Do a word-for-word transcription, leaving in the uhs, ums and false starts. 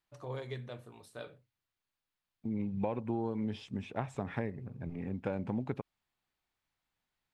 قوية جدا في المستقبل. برضو مش مش احسن حاجه. يعني انت انت ممكن